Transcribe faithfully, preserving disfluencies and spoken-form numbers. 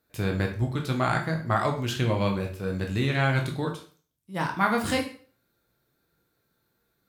te, met boeken te maken, maar ook misschien wel wel met, uh, met leraren tekort. Ja, maar we vergeten...